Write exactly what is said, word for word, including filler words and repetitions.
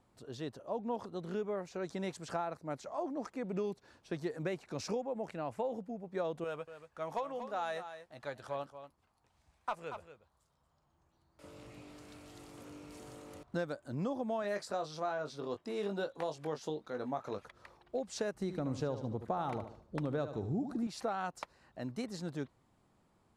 Er zit ook nog dat rubber, zodat je niks beschadigt. Maar het is ook nog een keer bedoeld, zodat je een beetje kan schrobben. Mocht je nou een vogelpoep op je auto hebben, kan je hem gewoon omdraaien en kan je het er gewoon afrubben. Dan hebben we nog een mooie extra accessoire, dat is de roterende wasborstel. Kan je er makkelijk opzetten. Je kan hem zelfs nog bepalen onder welke hoek die staat. En dit is natuurlijk